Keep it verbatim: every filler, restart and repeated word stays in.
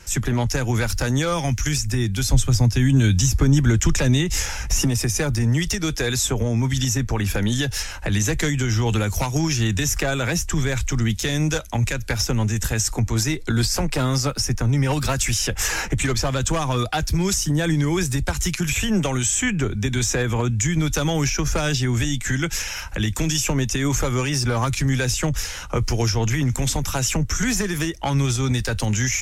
supplémentaires ouvertes à Niort, en plus des deux cent soixante et un disponibles toute l'année. Si nécessaire, des nuitées d'hôtel seront mobilisées pour les familles. Les accueils de jour de la Croix-Rouge et d'Escale restent ouverts tout le week-end. En cas de personnes en détresse, composez le cent quinze. C'est un numéro gratuit. Et puis l'observatoire Atmo signale une hausse des particules fines dans le sud des Deux-Sèvres, due notamment au chauffage et aux véhicules. Les conditions météo favorisent leur accumulation. Pour aujourd'hui, une concentration plus élevée en ozone est attendue.